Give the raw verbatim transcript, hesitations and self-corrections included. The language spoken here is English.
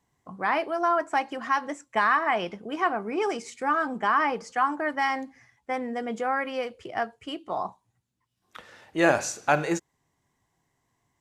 Right, Willow? It's like you have this guide. We have a really strong guide, stronger than than the majority of, of people. Yes, and is